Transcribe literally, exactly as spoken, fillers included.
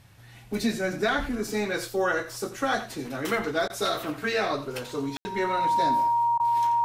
which is exactly the same as four x subtract two. Now remember, that's uh, from pre-algebra there, so we should be able to understand that.